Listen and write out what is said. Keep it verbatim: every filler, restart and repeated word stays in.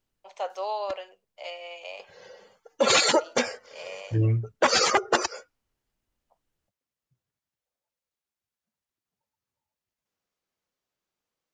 computador, é, enfim, é,